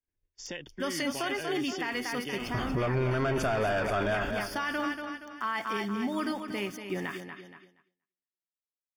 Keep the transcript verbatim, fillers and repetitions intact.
Los sensores militares sospecharon que usaron a el muro de espionaje.